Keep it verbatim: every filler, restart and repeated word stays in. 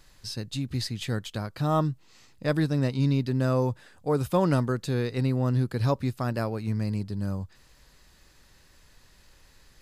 It's at g p c church dot com. Everything that you need to know, or the phone number to anyone who could help you find out what you may need to know.